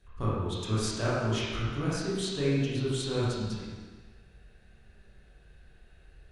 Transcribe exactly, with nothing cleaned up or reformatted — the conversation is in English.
proposed to establish progressive stages of certainty.